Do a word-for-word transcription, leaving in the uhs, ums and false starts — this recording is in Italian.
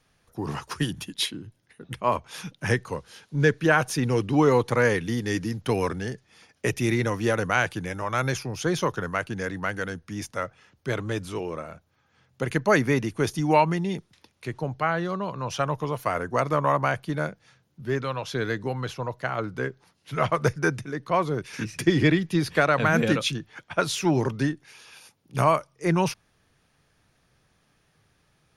curva quindici, no, ecco, ne piazzino due o tre lì nei dintorni e tirino via le macchine. Non ha nessun senso che le macchine rimangano in pista per mezz'ora, perché poi vedi questi uomini che compaiono, non sanno cosa fare, guardano la macchina, vedono se le gomme sono calde, no, delle, delle cose, sì, sì. dei riti scaramantici assurdi, no, e non